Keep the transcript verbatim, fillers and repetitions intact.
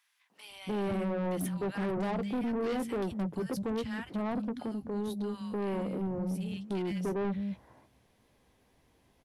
de desahogar tu vida, pues aquí te puedo escuchar con todo gusto. Eh, si quieres